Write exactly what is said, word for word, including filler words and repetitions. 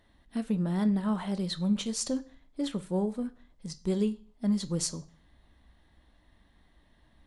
Every man now had his Winchester, his revolver, his billy, and his whistle.